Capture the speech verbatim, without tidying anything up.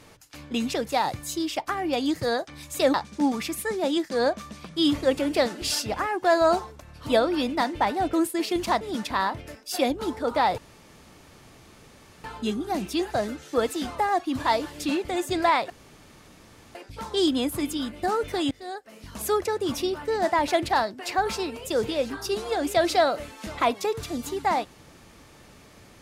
零售价七十二元一盒，现价五十四元一盒，一盒整整十二罐哦。由云南白药公司生产的饮茶，玄米口感，营养均衡，国际大品牌，值得信赖。一年四季都可以喝，苏州地区各大商场、超市、酒店均有销售，还真诚期待